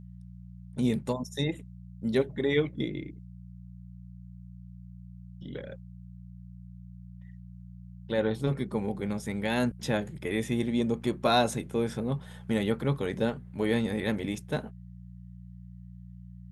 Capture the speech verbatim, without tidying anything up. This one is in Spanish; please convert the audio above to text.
Y entonces yo creo que, cla- claro, es lo que como que nos engancha, que querer seguir viendo qué pasa y todo eso, ¿no? Mira, yo creo que ahorita voy a añadir a mi lista